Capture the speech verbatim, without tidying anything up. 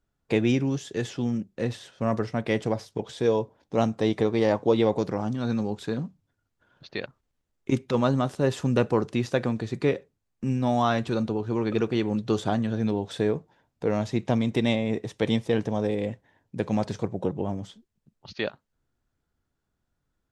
que Virus es un, es una persona que ha hecho bas- boxeo durante, y creo que ya cu- lleva cuatro años haciendo boxeo. Hostia. Y Tomás Maza es un deportista que aunque sí que no ha hecho tanto boxeo, porque creo que lleva unos dos años haciendo boxeo, pero aún así también tiene experiencia en el tema de, de combates cuerpo a cuerpo, vamos. Hostia.